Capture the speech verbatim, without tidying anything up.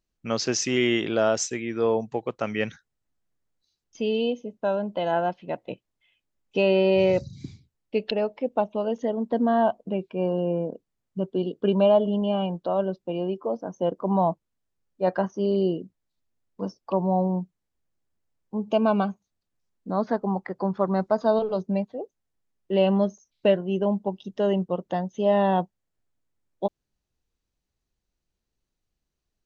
No sé si la has seguido un poco también. Sí, sí he estado enterada, fíjate, que, que creo que pasó de ser un tema de que de pri- primera línea en todos los periódicos a ser como ya casi, pues como un, un tema más, ¿no? O sea, como que conforme han pasado los meses, le hemos perdido un poquito de importancia